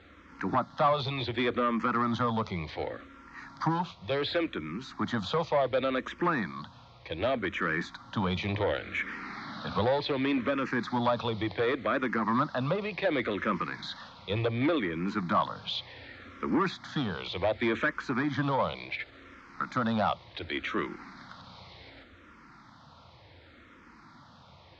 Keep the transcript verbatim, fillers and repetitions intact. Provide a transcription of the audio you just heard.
to what thousands of Vietnam veterans are looking for. Proof their symptoms, which have so far been unexplained, can now be traced to Agent Orange. It will also mean benefits will likely be paid by the government and maybe chemical companies in the millions of dollars. The worst fears about the effects of Agent Orange are turning out to be true.